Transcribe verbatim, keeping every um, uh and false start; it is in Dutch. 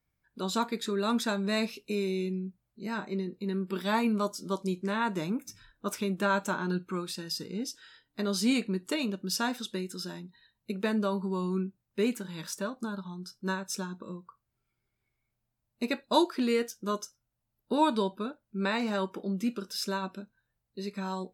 dan zak ik zo langzaam weg in, ja, in, een, in een brein wat, wat niet nadenkt, wat geen data aan het processen is. En dan zie ik meteen dat mijn cijfers beter zijn. Ik ben dan gewoon beter hersteld naderhand, na het slapen ook. Ik heb ook geleerd dat oordoppen mij helpen om dieper te slapen. Dus ik haal